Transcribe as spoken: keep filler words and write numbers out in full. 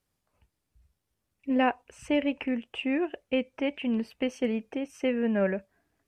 La sériculture était une spécialité cévenole.